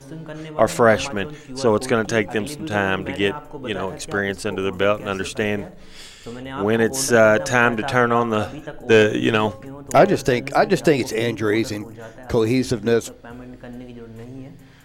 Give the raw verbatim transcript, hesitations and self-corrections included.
are freshmen, so it's going to take them some time to get, you know, experience under their belt and understand when it's uh, time to turn on the, the, you know. I just think I just think it's injuries and cohesiveness.